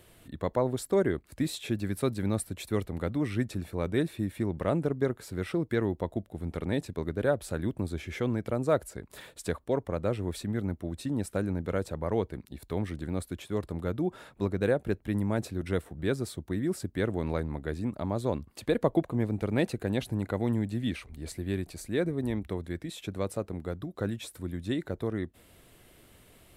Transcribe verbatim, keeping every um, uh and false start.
и попал в историю. В тысяча девятьсот девяносто четвёртом году житель Филадельфии Фил Брандерберг совершил первую покупку в интернете благодаря абсолютно защищенной транзакции. С тех пор продажи во всемирной паутине стали набирать обороты, и в том же девяносто четвёртом году благодаря предпринимателю Джеффу Безосу появился первый онлайн-магазин Amazon. Теперь покупками в интернете, конечно, никого не удивишь. Если верить исследованиям, то в две тысячи двадцатом году количество людей, которые